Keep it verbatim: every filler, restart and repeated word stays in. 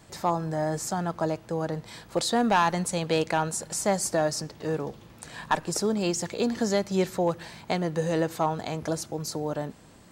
Van de zonnecollectoren voor zwembaden zijn bijkans zesduizend euro. Arkizoen heeft zich ingezet hiervoor en met behulp van enkele sponsoren